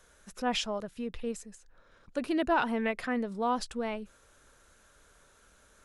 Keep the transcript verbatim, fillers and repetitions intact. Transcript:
the threshold a few paces, looking about him in a kind of lost way.